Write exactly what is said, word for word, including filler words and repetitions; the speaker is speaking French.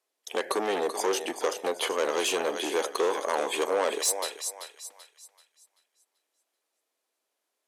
La commune est proche du parc naturel régional du Vercors à environ à l'est.